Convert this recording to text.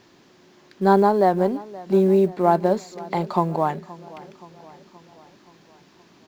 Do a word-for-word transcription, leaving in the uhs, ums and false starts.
Nana Lemon Lee Wee Brothers and Khong Guan